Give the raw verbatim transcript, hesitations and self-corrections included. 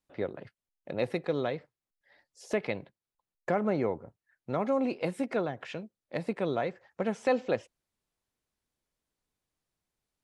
happier life, an ethical life. Second, karma yoga, not only ethical action, ethical life, but a selfless